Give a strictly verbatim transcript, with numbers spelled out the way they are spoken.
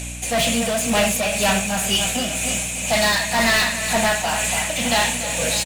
especially those mindset yang masih kana kana kana pa kana